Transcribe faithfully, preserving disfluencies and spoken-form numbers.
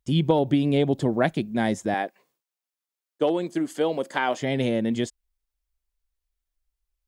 Debo being able to recognize that, going through film with Kyle Shanahan and just